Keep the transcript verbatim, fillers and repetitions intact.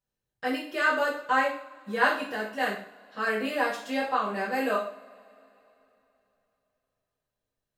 आनी क्या बात आय ह्या गितांतल्यान हार्डी राष्ट्रीय पावंड्यावेलो